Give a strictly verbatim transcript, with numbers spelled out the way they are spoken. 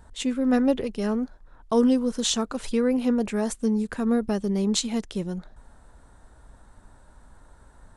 She remembered again, only with the shock of hearing him address the newcomer by the name she had given.